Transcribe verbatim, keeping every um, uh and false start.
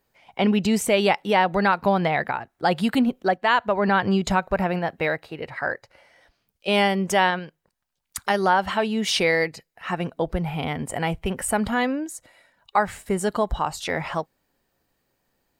And we do say, yeah, yeah, we're not going there, God. Like you can like that, but we're not. And you talk about having that barricaded heart. And um, I love how you shared having open hands. And I think sometimes our physical posture helps